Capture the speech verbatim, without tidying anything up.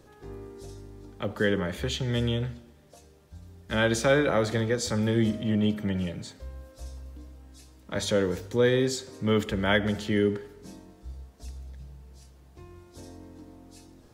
upgraded my fishing minion, and I decided I was going to get some new unique minions. I started with Blaze, moved to Magma Cube,